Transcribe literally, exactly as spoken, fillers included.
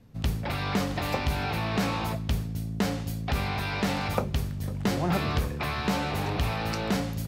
one hundred.